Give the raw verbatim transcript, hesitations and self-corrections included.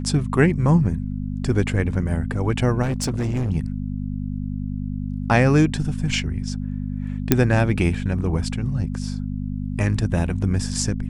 It's of great moment to the trade of America, which are rights of the Union. I allude to the fisheries, to the navigation of the western lakes, and to that of the Mississippi.